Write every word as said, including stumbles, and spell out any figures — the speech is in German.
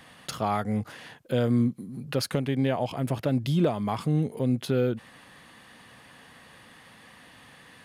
tragen. Ähm, das könnten ja auch einfach dann Dealer machen und äh,